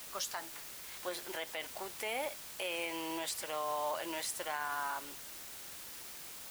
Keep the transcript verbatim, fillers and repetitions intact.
constante. Pues repercute en, nuestro, en nuestra